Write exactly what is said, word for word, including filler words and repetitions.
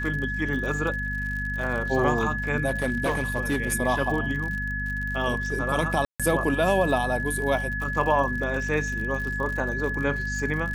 فيلم الفيل الازرق. آه بصراحه كان ده كان ده كان خطير يعني بصراحه. شابوه ليهم. اه بصراحه اتفرجت على الاجزاء كلها ولا على جزء واحد؟ طبعا ده اساسي، رحت اتفرجت على الاجزاء كلها في السينما.